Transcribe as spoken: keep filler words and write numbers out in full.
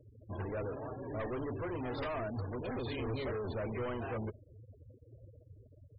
The other one. Uh, when you're putting this on, what you're seeing here is I'm going from the